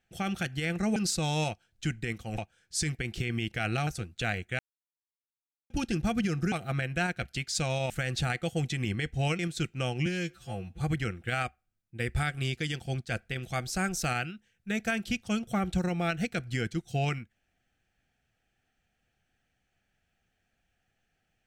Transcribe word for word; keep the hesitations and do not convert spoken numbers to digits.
ความขัดแย้งระหว่างซอจุดเด่นของซึ่งเป็นเคมีการเล่าสนใจครับพูดถึงภาพยนตร์เรื่องอแมนดากับจิ๊กซอแฟรนไชส์ก็คงจะหนีไม่พ้นเกมสุดนองเลือดของภาพยนตร์ครับในภาคนี้ก็ยังคงจัดเต็มความสร้างสรรค์ในการคิดค้นความทรมานให้กับเหยื่อทุกคน